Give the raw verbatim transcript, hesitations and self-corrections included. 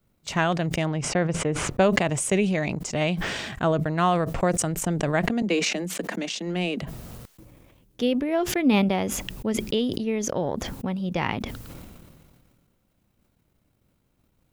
Child and Family Services spoke at a city hearing today. Ella Bernal reports on some of the recommendations the commission made. Gabriel Fernandez was eight years old when he died.